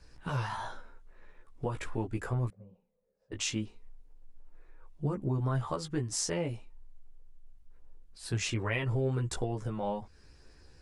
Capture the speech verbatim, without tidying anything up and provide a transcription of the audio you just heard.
"Ah, what will become of me?" said she. "What will my husband say?" So she ran home and told him all.